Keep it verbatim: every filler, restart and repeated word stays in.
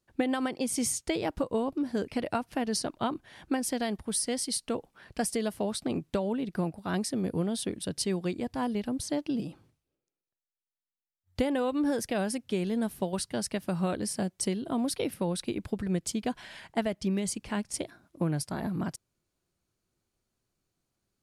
Men når man insisterer på åbenhed, kan det opfattes som om, man sætter en proces i stå, der stiller forskningen dårligt i konkurrence med undersøgelser og teorier, der er let omsættelige. Den åbenhed skal også gælde, når forskere skal forholde sig til og måske forske i problematikker af værdimæssig karakter, understreger Martin.